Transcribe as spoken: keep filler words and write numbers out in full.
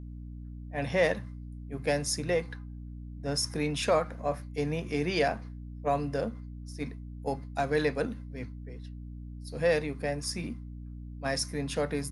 and here you can select the screenshot of any area from the available web page. So here you can see my screenshot is